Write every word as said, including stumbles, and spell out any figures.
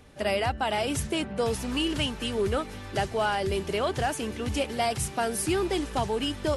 traerá para este dos mil veintiuno, la cual, entre otras, incluye la expansión del favorito